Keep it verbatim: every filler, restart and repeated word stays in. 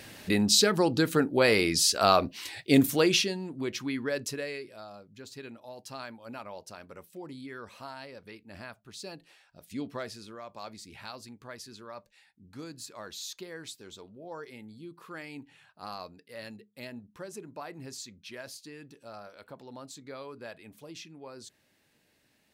in several different ways. Um, inflation, which we read today, uh, just hit an all-time, well, not all-time, but a forty-year high of eight point five percent. Uh, fuel prices are up. Obviously, housing prices are up. Goods are scarce. There's a war in Ukraine. Um, and, and President Biden has suggested uh, a couple of months ago that inflation was